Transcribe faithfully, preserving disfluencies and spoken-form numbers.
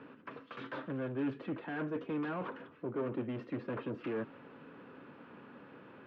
And then these two tabs that came out will go into these two sections here.